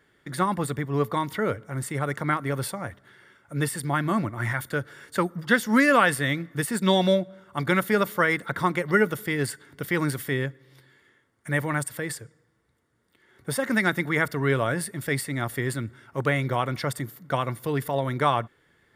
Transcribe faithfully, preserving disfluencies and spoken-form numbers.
examples of people who have gone through it and I see how they come out the other side. And this is my moment. I have to, so just realizing this is normal. I'm going to feel afraid. I can't get rid of the fears, the feelings of fear. And everyone has to face it. The second thing I think we have to realize in facing our fears and obeying God and trusting God and fully following God